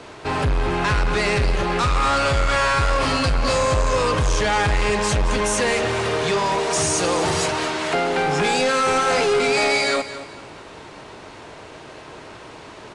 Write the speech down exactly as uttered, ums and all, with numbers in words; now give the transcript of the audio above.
I've been all around the globe trying to protect your soul. We are